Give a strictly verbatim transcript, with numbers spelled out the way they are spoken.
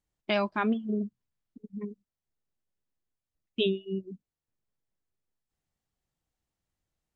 É o caminho. Uhum. Sim.